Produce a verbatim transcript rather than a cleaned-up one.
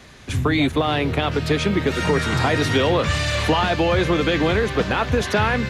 Free flying competition because, of course, in Titusville, Flyboys were the big winners, but not this time.